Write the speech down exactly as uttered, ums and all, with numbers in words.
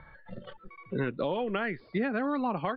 Oh, nice. Yeah, there were a lot of hard